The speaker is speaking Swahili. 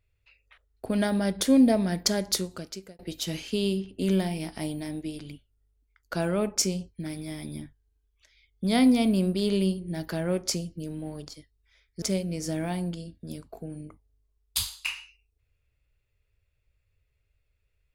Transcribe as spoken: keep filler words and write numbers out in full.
Kuna matunda matatu katika picha hii ila ya aina mbili. Karoti na nyanya. Nyanya ni mbili na karoti ni moja. Zote ni za rangi nyekundu.